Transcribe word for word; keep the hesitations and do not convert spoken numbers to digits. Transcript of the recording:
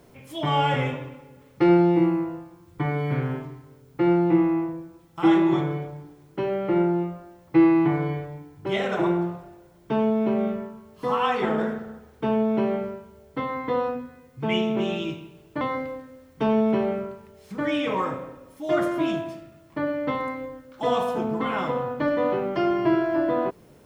flying. I would get up higher, maybe three or four feet off the ground.